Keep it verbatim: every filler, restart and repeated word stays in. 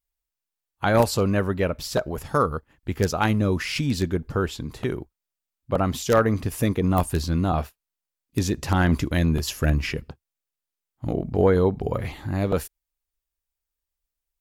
I also never get upset with her because I know she's a good person too. But I'm starting to think enough is enough. Is it time to end this friendship? Oh boy, oh boy. I have a